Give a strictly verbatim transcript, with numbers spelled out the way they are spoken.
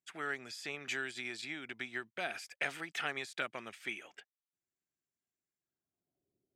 wearing the same jersey as you to be your best every time you step on the field.